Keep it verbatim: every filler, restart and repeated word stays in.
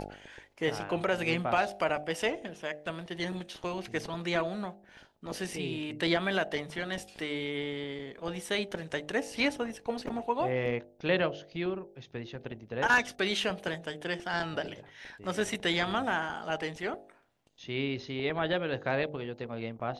Que si Ah, compras Game Game Pass Pass. para P C, exactamente, tienes muchos juegos que son día uno. No sé Sí, si sí. te llame la atención este Odyssey treinta y tres. ¿Sí es Odyssey? ¿Cómo se llama el juego? Eh, Clair Obscur, Expedition treinta y Ah, tres. Expedition treinta y tres, ándale. Hostia, No sé si sí, te llama sí. la, la atención. Sí, sí, Emma ya me lo descargué porque yo tengo el Game Pass